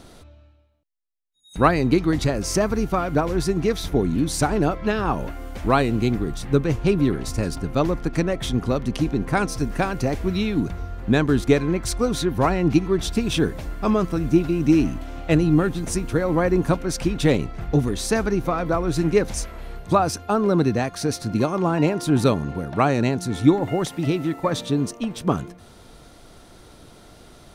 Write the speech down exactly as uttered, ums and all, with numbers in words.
Ryan Gingrich has seventy-five dollars in gifts for you. Sign up now. Ryan Gingrich, the behaviorist, has developed the Connection Club to keep in constant contact with you. Members get an exclusive Ryan Gingrich t-shirt, a monthly D V D, an emergency trail riding compass keychain, over seventy-five dollars in gifts, plus unlimited access to the online answer zone where Ryan answers your horse behavior questions each month.